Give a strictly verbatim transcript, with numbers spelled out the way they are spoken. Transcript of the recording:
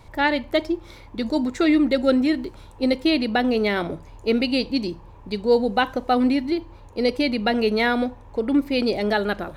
kaare tati digo bu coyum degondirde ina keedi bange ñaamo e mbege ɗiɗi digo bu bakka pawdirde ina keedi bange ñaamo ko ɗum feeñi e ngal natal